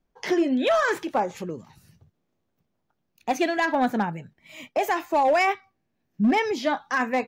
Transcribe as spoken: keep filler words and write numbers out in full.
Clignoz qui fait Florence. Est-ce que nous d'accord ensemble avec? Et ça fait ouais, même gens avec